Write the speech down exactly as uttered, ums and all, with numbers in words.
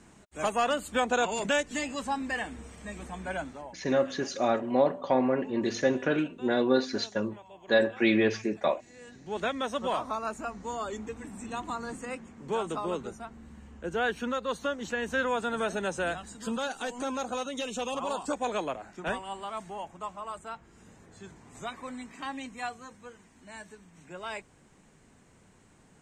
Hazarın spion tarafı. Snake olsam berem. Snake olsam berem. Synapses are more common in the central nervous system than previously thought. Bu da mesela bu. Halasa bu. İndi bir zilam halasak. Bo'ldi, bo'ldi. Ecai şunda dostum işləyinsə rivazını versinəsə. Şunda aytqanlar xaladan geliş adamı bırak çöp alğanlara. Çöp alğanlara bu. Xuda xalasa şu zakonun komment yazıb bir nədir like